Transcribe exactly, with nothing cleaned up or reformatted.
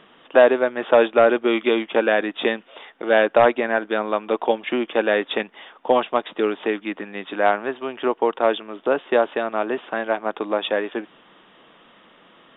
və mesajları bölgə ülkələri için və daha genel bir anlamda komşu ülkeler için konuşmak istiyoruz sevgili dinleyicilerimiz. Bugünkü röportajımızda siyasi analist Sayın Rəhmətullah Şərifi